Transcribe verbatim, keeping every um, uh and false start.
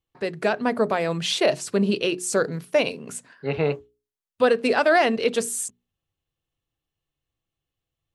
gut microbiome shifts when he ate certain things. Mm-hmm. But at the other end, it just